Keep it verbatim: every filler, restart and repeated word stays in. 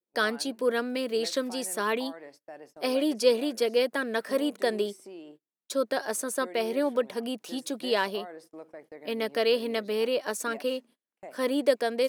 कांचीपुरम में रेशम जी साड़ी अहिड़ी जहिड़ी जॻहि तां न ख़रीद कंदी, छो त असां सां पहिरियों बि ठगी थी चुकी आहे। इन करे हिन भेरे असां खे ख़रीद कंदे